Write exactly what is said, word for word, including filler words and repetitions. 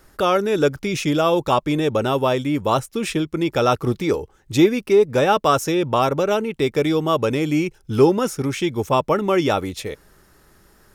કાળને લગતી શિલાઓ કાપીને બનાવાયેલી વાસ્તુશિલ્પની કલાકૃતિઓ, જેવી કે ગયા પાસે બારબરાની ટેકરીઓમાં બનેલી લોમસ ઋષિ ગુફા પણ મળી આવી છે.